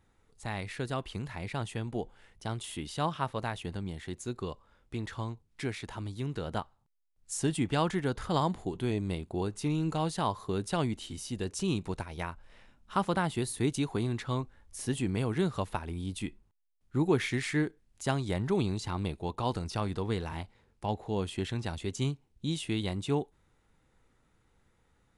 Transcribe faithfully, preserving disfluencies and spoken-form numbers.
在社交平台上宣布将取消哈佛大学的免税资格，并称这是他们应得的。此举标志着特朗普对美国精英高校和教育体系的进一步打压。哈佛大学随即回应称，此举没有任何法律依据，如果实施，将严重影响美国高等教育的未来，包括学生奖学金、医学研究